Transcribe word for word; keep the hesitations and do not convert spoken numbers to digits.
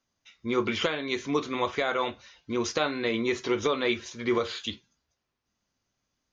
nieobliczalnie smutną ofiarą nieustannej, niestrudzonej wstydliwości.